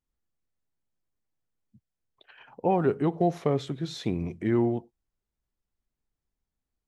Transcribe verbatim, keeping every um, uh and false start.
Olha, eu confesso que sim, eu